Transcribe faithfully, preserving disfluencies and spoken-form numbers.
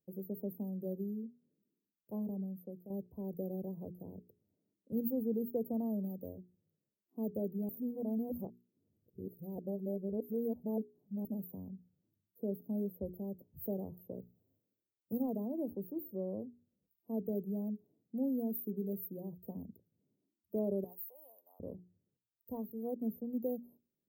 ازش فشنگداری. قهرمان شوکت پرده را رها کرد. این فضولیش به تو نیامده. حدادیان شیورانه ها. پیشتر با لبروش روی خال نشستم. چشمهای شوکت فراخ شد. این آدم به خصوص رو؟ حدادیان موی از سیبیل سیاه کند. دار و دسته اینا رو. تحقیقات نشون میده